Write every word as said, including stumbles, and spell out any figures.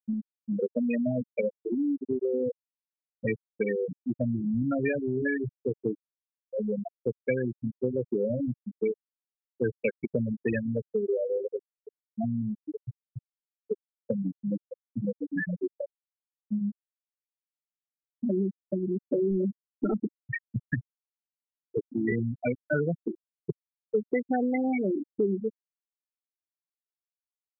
Yo también me híbrido, este, y también una vida libre, pues, pues, lo más cerca del centro de la ciudad, entonces, pues, prácticamente ya no la podría ver, mm, pues, también como que como que me gusta. Mm, Ahí está, está bien. No, pues, sí, al algo así. Este sale, sí,